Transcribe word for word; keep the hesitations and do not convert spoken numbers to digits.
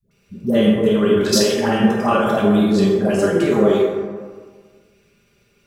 they, they were able to say, and the product that we're using as their giveaway